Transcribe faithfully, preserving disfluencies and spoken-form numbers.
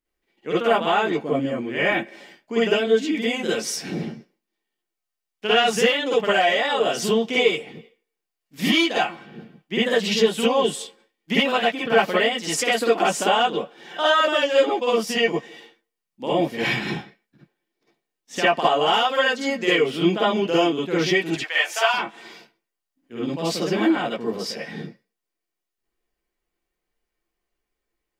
Eu trabalho com a minha mulher cuidando de vidas, trazendo para elas um quê? Vida, vida de Jesus. Viva daqui para frente, esquece o teu passado. Ah, mas eu não consigo. Bom, filho, se a palavra de Deus não está mudando o teu jeito de pensar, eu não posso fazer mais nada por você.